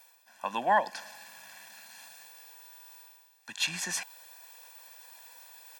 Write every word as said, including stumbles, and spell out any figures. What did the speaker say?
of the world. But Jesus